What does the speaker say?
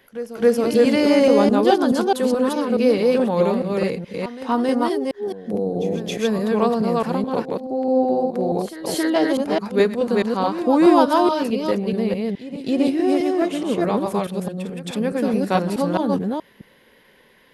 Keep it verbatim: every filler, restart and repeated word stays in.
그래서, 그래서 일에 완전 집중을 하는 게 좀 어려운데 밤에는 뭐 주변에 돌아다니는 사람도 없고 뭐 실내는 다 외부는 다 보유한 상황이기 때문에 일의 효율이 훨씬 올라가서 저는 좀 저녁을 자기가 선호하는